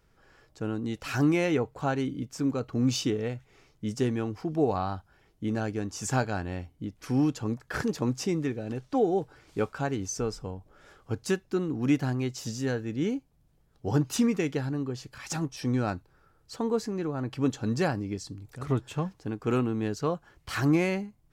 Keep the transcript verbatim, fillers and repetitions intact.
저는 이 당의 역할이 있음과 동시에 이재명 후보와 이낙연 지사 간에 이 두 큰 정치인들 간에 또 역할이 있어서 어쨌든 우리 당의 지지자들이 원팀이 되게 하는 것이 가장 중요한 선거 승리로 가는 기본 전제 아니겠습니까? 그렇죠. 저는 그런 의미에서 당의